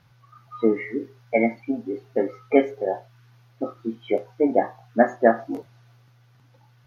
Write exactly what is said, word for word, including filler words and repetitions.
Ce jeu est la suite de Spellcaster, sorti sur Sega Master System.